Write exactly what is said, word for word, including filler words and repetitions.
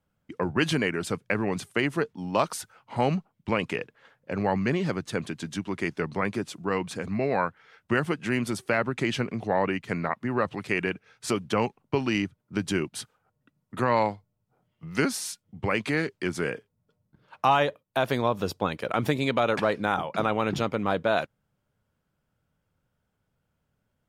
originators of everyone's favorite Luxe home blanket. And while many have attempted to duplicate their blankets, robes, and more, Barefoot Dreams' fabrication and quality cannot be replicated, so don't believe the dupes. Girl, this blanket is it. I effing love this blanket. I'm thinking about it right now, and I want to jump in my bed.